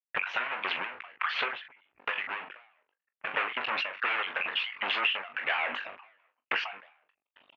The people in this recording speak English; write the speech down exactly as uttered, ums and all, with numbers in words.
and the sound of his windpipe was so sweet that he grew proud and believed himself greater than the chief musician of the gods of beside God.